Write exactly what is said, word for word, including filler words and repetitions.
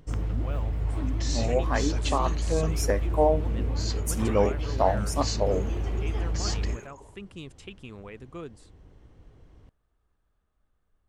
我喺八鄉石江湖指路蕩失路。